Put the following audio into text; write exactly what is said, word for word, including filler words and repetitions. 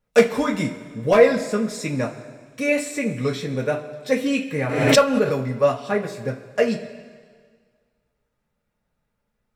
ꯑꯩꯈꯣꯏꯒꯤ ꯋꯥꯌꯦꯜꯁꯪꯁꯤꯡꯅ ꯀꯦꯁꯁꯤꯡ ꯂꯣꯏꯁꯤꯟꯕꯗ ꯆꯍꯤ ꯀꯌꯥ ꯆꯪꯒꯗꯧꯔꯤꯕ ꯍꯥꯏꯕꯁꯤꯗ ꯑꯩ